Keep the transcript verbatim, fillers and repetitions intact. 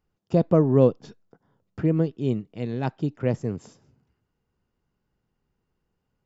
Keppel Road Premier Inn and Lucky Crescents